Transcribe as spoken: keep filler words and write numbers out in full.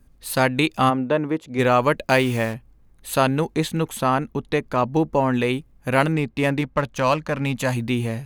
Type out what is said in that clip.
ਸਾਡੀ ਆਮਦਨ ਵਿੱਚ ਗਿਰਾਵਟ ਆਈ ਹੈ! ਸਾਨੂੰ ਇਸ ਨੁਕਸਾਨ ਉੱਤੇ ਕਾਬੂ ਪਾਉਣ ਲਈ ਰਣਨੀਤੀਆਂ ਦੀ ਪੜਝੋਲ ਕਰਨੀ ਚਾਹੀਦੀ ਹੈ।